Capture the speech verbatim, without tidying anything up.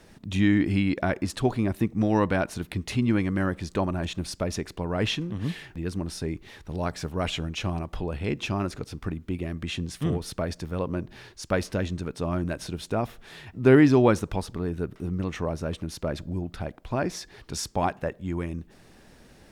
Do you, he uh, is talking, I think, more about sort of continuing America's domination of space exploration. Mm-hmm. He doesn't want to see the likes of Russia and China pull ahead. China's got some pretty big ambitions for mm. space development, space stations of its own, that sort of stuff. There is always the possibility that the militarization of space will take place, despite that U N